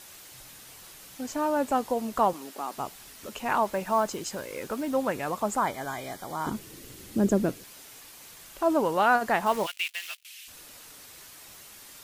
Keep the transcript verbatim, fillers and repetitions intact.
รสชาติมันจะกลมกล่อมกว่าแบบแค่เอาไปทอดเฉยๆก็ไม่รู้เหมือนกันว่าเขาใส่อะไรอะแต่ว่ามันจะแบบถ้าสมมติว่าไก่ทอดปกติเป็นแบบ